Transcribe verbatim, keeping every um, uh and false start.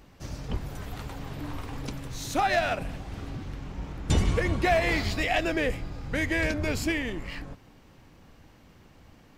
Sire! Engage the enemy! Begin the siege!